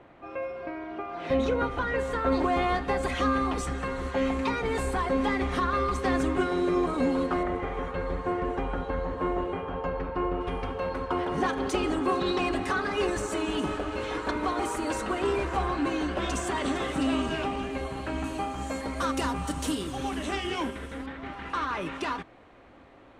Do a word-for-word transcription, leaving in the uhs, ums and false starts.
You will find somewhere there's a house, and inside that house there's a room. Locked in the room, in the corner you see a voice is waiting for me to set her free. I got the key. I want to hear you. I got